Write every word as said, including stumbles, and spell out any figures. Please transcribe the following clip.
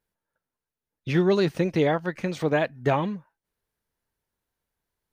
You really think the Africans were that dumb?